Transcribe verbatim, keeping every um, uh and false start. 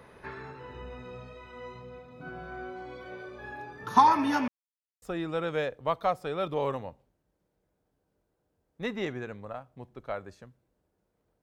Kamya sayıları ve vaka sayıları doğru mu? Ne diyebilirim buna Mutlu kardeşim?